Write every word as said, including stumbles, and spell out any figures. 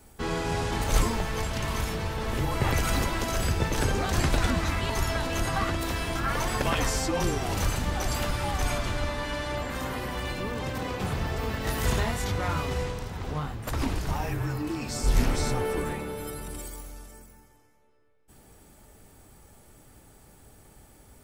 My soul. Best round one. I release your suffering.